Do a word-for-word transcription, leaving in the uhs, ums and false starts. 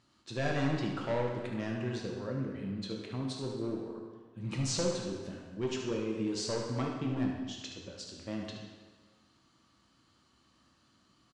To that end he called the commanders that were under him to a council of war, and consulted with them which way the assault might be managed to the best advantage.